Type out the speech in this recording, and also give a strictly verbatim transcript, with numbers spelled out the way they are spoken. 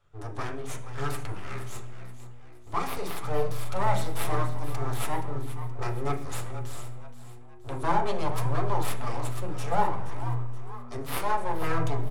The bunnies afterwards. Buffy Squid stars itself into a sudden magnificence, devoting its window space to joy, and silver-mounted